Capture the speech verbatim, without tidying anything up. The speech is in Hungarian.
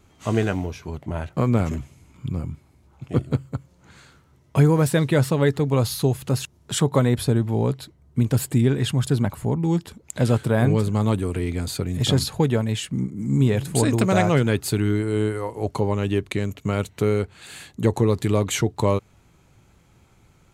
Ami nem most volt már. A nem, nem. Ha jól veszem ki a szavaitokból, a soft az sokkal népszerűbb volt, mint a stíl, és most ez megfordult, ez a trend. Ó, az már nagyon régen szerintem. És ez hogyan és miért fordult Szerintem ennek át? Nagyon egyszerű ö, oka van egyébként, mert ö, gyakorlatilag sokkal